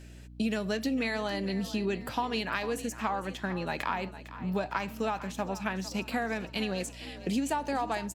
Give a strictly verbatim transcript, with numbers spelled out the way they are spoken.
you know, lived in Maryland, and he would call me, and I was his power of attorney. Like I, I flew out there several times to take care of him anyways, but he was out there all by himself.